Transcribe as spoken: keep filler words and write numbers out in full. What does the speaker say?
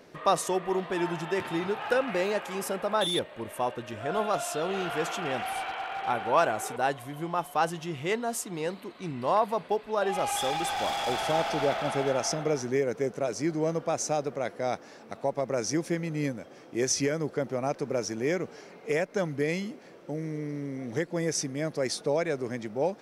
Passou por um período de declínio também aqui em Santa Maria, por falta de renovação e investimentos. Agora, a cidade vive uma fase de renascimento e nova popularização do esporte. O fato de a Confederação Brasileira ter trazido o ano passado para cá a Copa Brasil Feminina e esse ano o Campeonato Brasileiro é também um reconhecimento à história do handebol.